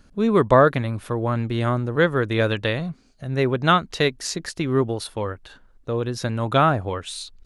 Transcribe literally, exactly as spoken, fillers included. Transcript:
We were bargaining for one beyond the river the other day, and they would not take sixty rubles for it, though it is a Nogai horse.